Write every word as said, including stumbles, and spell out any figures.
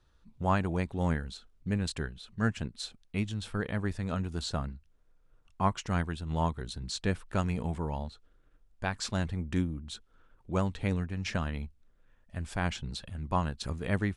Wide-awake lawyers, ministers, merchants, agents for everything under the sun, ox drivers and loggers in stiff, gummy overalls, back-slanting dudes, well-tailored and shiny, and fashions and bonnets of every